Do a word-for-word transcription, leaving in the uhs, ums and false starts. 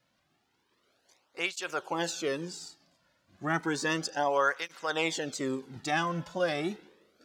Each of the questions represents our inclination to downplay